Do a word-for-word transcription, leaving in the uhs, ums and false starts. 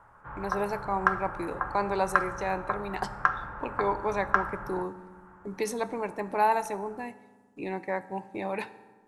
no se les acaba muy rápido cuando las series ya han terminado. Porque, o sea, como que tú empiezas la primera temporada, la segunda, y uno queda como, ¿y ahora?